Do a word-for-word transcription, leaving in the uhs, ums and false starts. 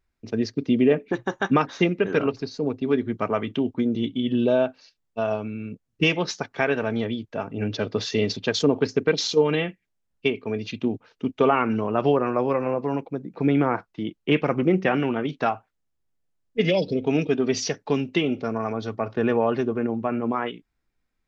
discutibile, ma sempre per lo Esatto. stesso motivo di cui parlavi tu, quindi il ehm, devo staccare dalla mia vita in un certo senso, cioè sono queste persone che, come dici tu, tutto l'anno lavorano, lavorano, lavorano come, come i matti e probabilmente hanno una vita mediocre, comunque dove si accontentano la maggior parte delle volte, dove non vanno mai